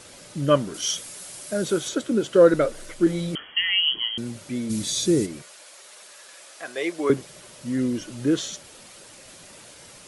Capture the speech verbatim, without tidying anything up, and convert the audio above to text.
numbers. And it's a system that started about three B C. And they would use this